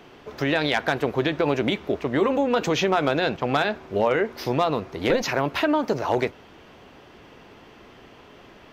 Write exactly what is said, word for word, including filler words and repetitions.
분량이 약간 좀 고질병은 좀 있고 좀 이런 부분만 조심하면은 정말 월 구만 원대, 얘는 잘하면 팔만 원대도 나오겠다.